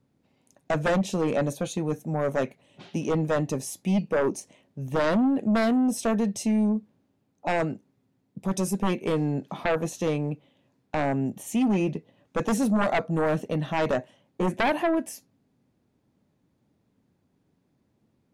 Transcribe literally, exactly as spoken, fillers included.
eventually, and especially with more of like the invent of speedboats, then men started to um, participate in harvesting um, seaweed, but this is more up north in Haida. Is that how it's...